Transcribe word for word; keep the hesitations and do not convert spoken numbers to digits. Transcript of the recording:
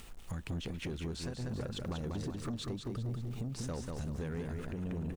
Our conjectures were set at rest by a visit from Stapleton himself that very afternoon.